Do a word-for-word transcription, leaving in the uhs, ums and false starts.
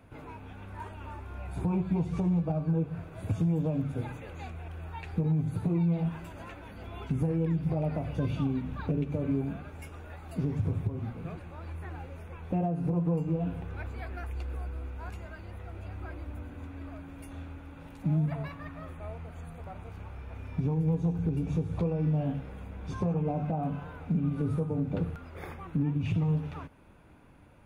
swoich jeszcze niedawnych sprzymierzeńców, z którymi wspólnie zajęli dwa lata wcześniej terytorium Rzeczpospolitej. Teraz wrogowie i żołnierze, którzy przez kolejne cztery lata mieli ze sobą to. Mieliśmy